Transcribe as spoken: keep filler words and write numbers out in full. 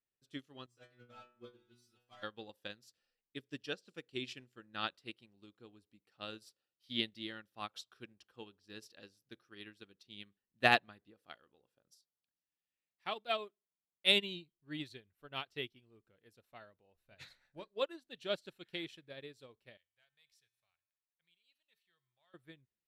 to for one second about whether this is a fireable offense. If the justification for not taking Luka was because he and De'Aaron Fox couldn't coexist as the creators of a team, that might be a fireable offense. How about any reason for not taking Luka is a fireable offense? What What is the justification that is okay? That makes it fine. I mean, even if you're Marvin